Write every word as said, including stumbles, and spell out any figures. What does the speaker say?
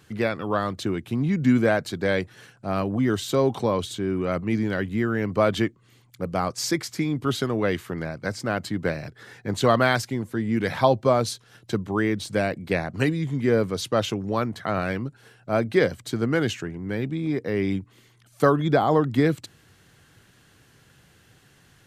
gotten around to it. Can you do that today? Uh, we are so close to uh, meeting our year-end budget, about sixteen percent away from that. That's not too bad. And so I'm asking for you to help us to bridge that gap. Maybe you can give a special one-time uh, gift to the ministry, maybe a thirty dollar gift